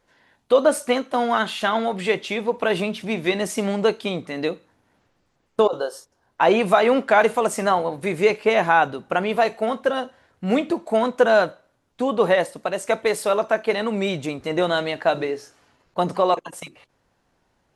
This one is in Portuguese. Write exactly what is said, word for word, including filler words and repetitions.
Todas tentam achar um objetivo pra gente viver nesse mundo aqui, entendeu? Todas. Aí vai um cara e fala assim: não, viver aqui é errado. Pra mim vai contra, muito contra tudo o resto. Parece que a pessoa ela tá querendo mídia, entendeu? Na minha cabeça. Quando coloca assim.